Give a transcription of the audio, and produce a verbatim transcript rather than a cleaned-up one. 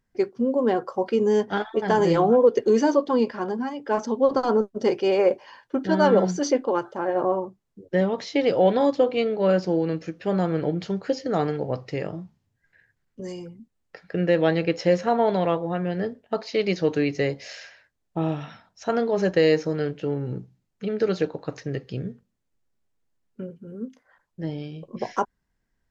되게 궁금해요. 거기는 아, 일단은 네. 영어로 되- 의사소통이 가능하니까 저보다는 되게 불편함이 아, 없으실 것 같아요. 네, 확실히 언어적인 거에서 오는 불편함은 엄청 크진 않은 것 같아요. 네. 그- 근데 만약에 제삼 언어라고 하면은 확실히 저도 이제, 아, 사는 것에 대해서는 좀 힘들어질 것 같은 느낌? 음흠. 네. 뭐